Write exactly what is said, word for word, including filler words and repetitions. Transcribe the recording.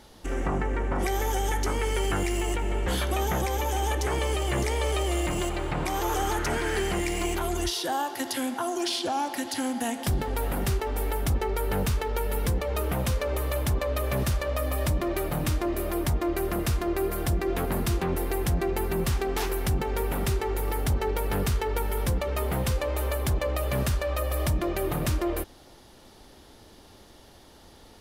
I could turn, I wish I could turn back.